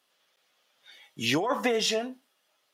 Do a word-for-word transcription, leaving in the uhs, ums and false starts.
Your vision